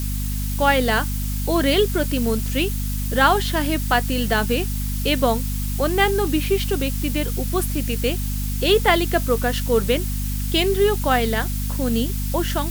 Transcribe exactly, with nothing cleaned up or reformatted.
কয়লা ও রেল প্রতিমন্ত্রী রাও সাহেব পাতিল দাঁভে এবং অন্যান্য বিশিষ্ট ব্যক্তিদের উপস্থিতিতে এই তালিকা প্রকাশ করবেন কেন্দ্রীয় কয়লা, খনি ও